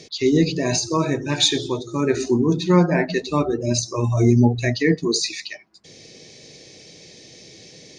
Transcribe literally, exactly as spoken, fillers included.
که یک دستگاه پخش خودکار فلوت را در کتاب دستگاه‌های مبتکر توصیف کرد.